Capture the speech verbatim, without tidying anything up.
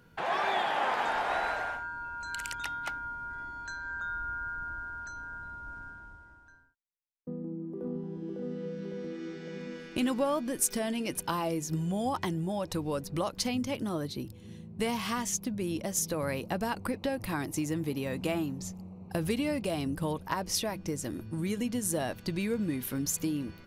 In a world that's turning its eyes more and more towards blockchain technology, there has to be a story about cryptocurrencies and video games. A video game called Abstractism really deserved to be removed from Steam.